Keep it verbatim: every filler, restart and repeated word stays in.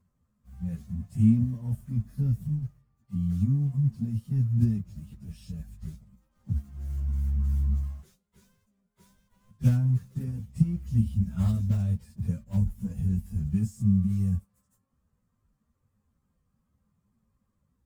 werden Themen aufgegriffen, die Jugendliche wirklich beschäftigen. Dank der täglichen Arbeit der Opferhilfe wissen wir,